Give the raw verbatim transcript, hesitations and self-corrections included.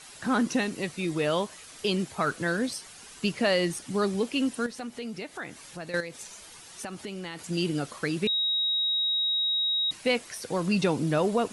content, if you will, in partners, because we're looking for something different, whether it's something that's meeting a craving fix or we don't know what